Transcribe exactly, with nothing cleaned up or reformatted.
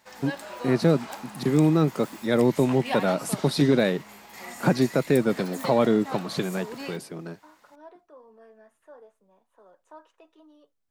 えーじゃあ自分もなんかやろうと思ったら少しぐらいかじった程度でも変わるかもしれないってことですよね。あ、変わると思います。そうですね。そう、長期的に